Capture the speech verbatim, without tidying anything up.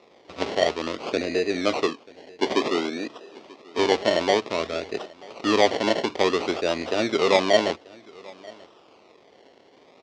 hesabını, seneleri nasıl öteceğini öğreten Allah-u Teala'dır. Mirası nasıl paylaşacağını, hangi oranlarla